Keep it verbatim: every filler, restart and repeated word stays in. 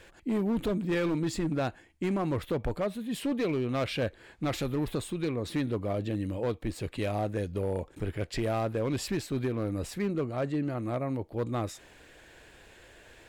I u tom dijelu mislim da imamo što pokazati. Sudjeluju naše, naša društva sudjeluju na svim događanjima, od Pisokijade do Prkačijade, oni svi sudjeluju na svim događanjima, naravno kod nas